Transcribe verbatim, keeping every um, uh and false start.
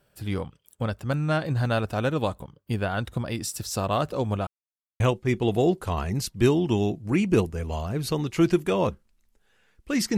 اليوم، ونتمنى إنها نالت على رضاكم. إذا عندكم أي استفسارات أو ملاحظات help people of all kinds build or rebuild their lives on the truth of God. Please